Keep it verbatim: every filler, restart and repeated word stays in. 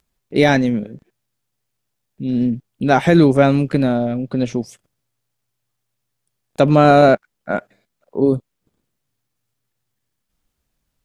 يعني. مم. لا حلو فعلا، ممكن أ... ممكن اشوف. طب ما أ- قول.